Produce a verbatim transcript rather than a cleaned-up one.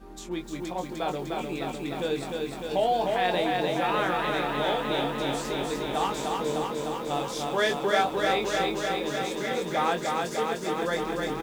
This week we talked about obedience because Paul had a desire and a longing to see the gospel uh, spread throughout the nation, and the Spirit of God specifically